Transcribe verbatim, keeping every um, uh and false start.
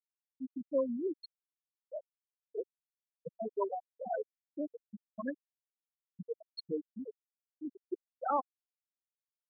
So you I go outside. This is fun.